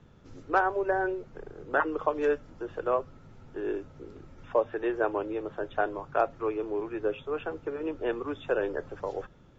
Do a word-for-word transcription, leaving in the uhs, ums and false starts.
معمولا من میخوام یه به اصطلاح فاصله زمانی مثلا چند ماه قبل رو یه مروری داشته باشم که ببینیم امروز چرا این اتفاق افتاد.